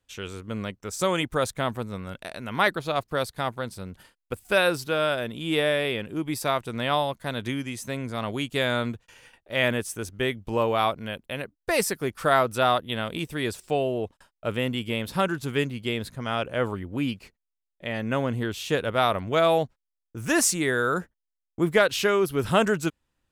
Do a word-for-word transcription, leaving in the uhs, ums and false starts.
There's been like the Sony press conference and the and the Microsoft press conference and Bethesda and E A and Ubisoft, and they all kind of do these things on a weekend, and it's this big blowout, and it and it basically crowds out. You know, E three is full of indie games. Hundreds of indie games come out every week, and no one hears shit about them. Well, this year we've got shows with hundreds of